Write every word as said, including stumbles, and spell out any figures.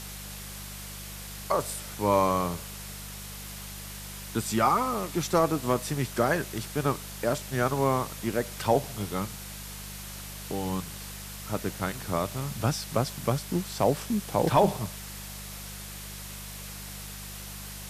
Das war... Das Jahr gestartet war ziemlich geil. Ich bin am ersten Januar direkt tauchen gegangen und hatte keinen Kater. Was, was, was du? Saufen? Tauchen? Tauchen.